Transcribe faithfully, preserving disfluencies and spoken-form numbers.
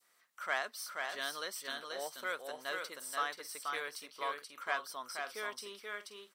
Krebs, Krebs, journalist, journalist and author of the noted cybersecurity blog Krebs on Security,